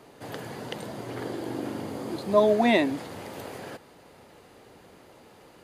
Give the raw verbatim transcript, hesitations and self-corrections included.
There's no wind.